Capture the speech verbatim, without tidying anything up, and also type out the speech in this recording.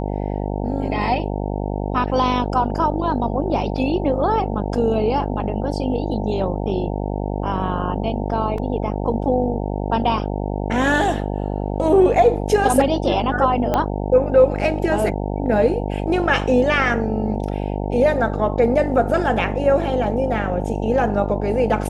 Thì đấy. Hoặc là còn không á, mà muốn giải trí nữa ấy, mà cười á, mà đừng có suy nghĩ gì nhiều thì à, nên coi cái gì ta, Kung Fu Panda À, ừ em chưa cho mấy đứa trẻ nó coi nữa. Đúng đúng, em chưa Ừ. xem phim đấy. Nhưng mà ý là ý là nó có cái nhân vật rất là đáng yêu hay là như nào hả chị? Ý là nó có cái gì đặc